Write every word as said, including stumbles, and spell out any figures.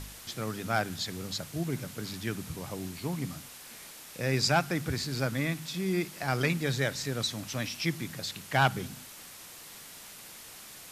extraordinário de segurança pública, presidido pelo Raul Jungmann, é exata e precisamente, além de exercer as funções típicas que cabem